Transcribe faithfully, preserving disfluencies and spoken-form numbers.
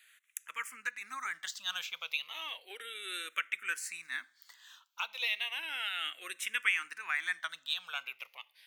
Apart from that இன்னொரு இன்ட்ரெஸ்டிங்கான விஷயம் பார்த்தீங்கன்னா, ஒரு பர்டிகுலர் சீனு அதில் என்னென்னா, ஒரு சின்ன பையன் வந்துட்டு வயலண்ட்டான கேம் விளாண்டுட்டு இருப்பான்.